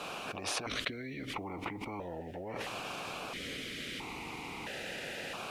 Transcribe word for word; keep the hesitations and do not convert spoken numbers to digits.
Les cercueils, pour la plupart en bois,